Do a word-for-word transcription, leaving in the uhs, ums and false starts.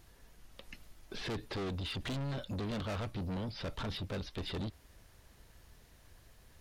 Cette discipline deviendra rapidement sa principale spécialité.